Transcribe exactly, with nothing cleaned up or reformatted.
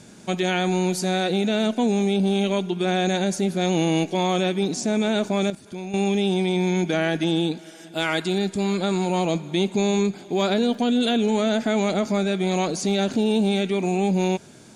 رجع موسى إلى قومه غضبان أسفا قال بئس ما خلفتموني من بعدي أعجلتم أمر ربكم وألقى الألواح وأخذ برأس أخيه يجره